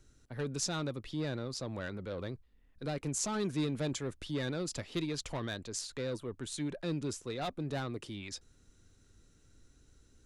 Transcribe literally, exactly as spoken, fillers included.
I heard the sound of a piano somewhere in the building, and I consigned the inventor of pianos to hideous torment as scales were pursued endlessly up and down the keys.